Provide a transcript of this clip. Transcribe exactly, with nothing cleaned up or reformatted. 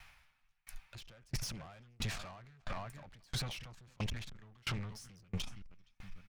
Es stellt sich zum einen die Frage, Frage ob die Zusatzstoffe von technologischem Nutzen sind.